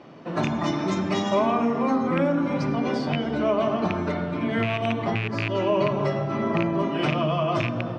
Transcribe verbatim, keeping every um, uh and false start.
Al volver estaba seca y a la prisa ya